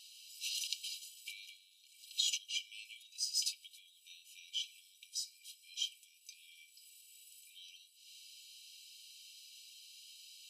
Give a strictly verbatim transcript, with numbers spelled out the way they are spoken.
Instruction manual. This is typical old-fashioned. I'll give some information about the uh, model.